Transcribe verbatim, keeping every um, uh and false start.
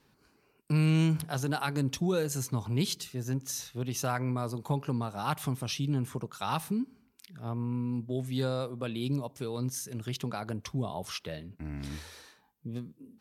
Also eine Agentur ist es noch nicht. Wir sind, würde ich sagen, mal so ein Konglomerat von verschiedenen Fotografen, ähm, wo wir überlegen, ob wir uns in Richtung Agentur aufstellen. Mhm.